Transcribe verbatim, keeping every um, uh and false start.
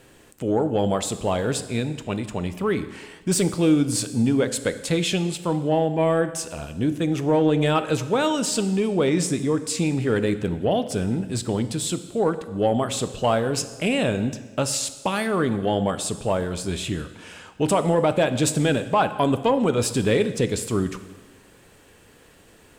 for Walmart suppliers in twenty twenty-three. This includes new expectations from Walmart, uh, new things rolling out, as well as some new ways that your team here at eighth and Walton is going to support Walmart suppliers and aspiring Walmart suppliers this year. We'll talk more about that in just a minute, but on the phone with us today to take us through